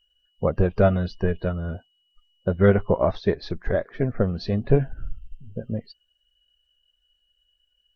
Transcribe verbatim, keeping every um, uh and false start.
what they've done is they've done a, a vertical offset subtraction from the center. That makes